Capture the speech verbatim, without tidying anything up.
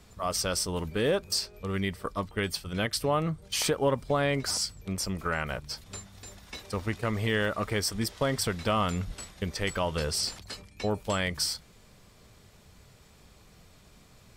Process a little bit. What do we need for upgrades for the next one? Shitload of planks and some granite. So if we come here, okay, so these planks are done. We can take all this. Four planks.